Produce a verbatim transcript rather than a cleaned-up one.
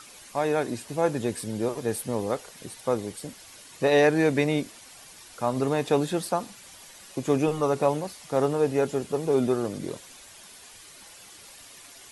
Hayır hayır, istifa edeceksin diyor resmi olarak. İstifa edeceksin. Ve eğer diyor beni kandırmaya çalışırsan bu çocuğun da da kalmaz. Karını ve diğer çocuklarını da öldürürüm diyor.